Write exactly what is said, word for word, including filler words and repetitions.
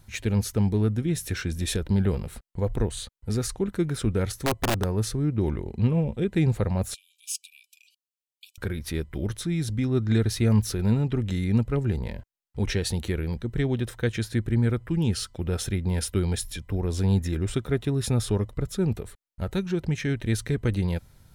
В две тысячи четырнадцатом было двести шестьдесят миллионов. Вопрос: за сколько государство продало свою долю? Но эта информация скрыта. Открытие Турции сбило для россиян цены на другие направления. Участники рынка приводят в качестве примера Тунис, куда средняя стоимость тура за неделю сократилась на сорок процентов, а также отмечают резкое падение